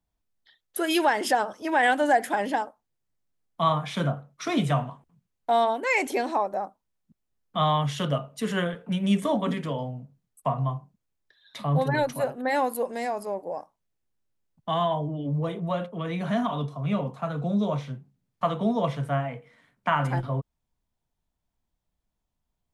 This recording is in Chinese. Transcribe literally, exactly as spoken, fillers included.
坐一晚上，一晚上都在船上。啊，是的，睡一觉嘛。哦，那也挺好的。啊，是的，就是你你坐过这种船吗？长我没有坐，途的船？没有坐，没有坐过。哦，我我我我一个很好的朋友，他的工作是他的工作是在大连船。和